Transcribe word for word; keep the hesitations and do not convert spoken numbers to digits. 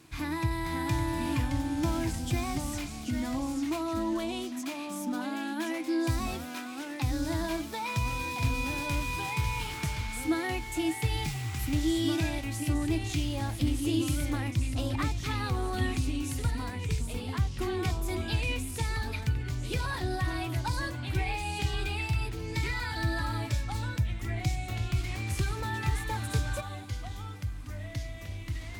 손에 쥐어 easy smart 에이아이 power smart 꿈 같은 일상 your life upgraded now tomorrow starts today